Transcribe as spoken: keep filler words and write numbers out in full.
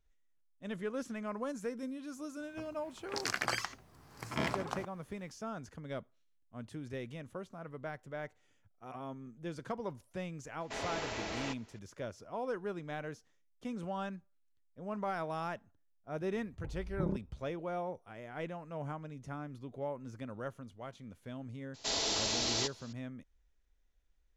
And if you're listening on Wednesday, then you're just listening to an old show. You've got to take on the Phoenix Suns coming up on Tuesday. Again, first night of a back-to-back. Um, there's a couple of things outside of the game to discuss. All that really matters, Kings won. They won by a lot. Uh, they didn't particularly play well. I, I don't know how many times Luke Walton is going to reference watching the film here uh, when we hear from him.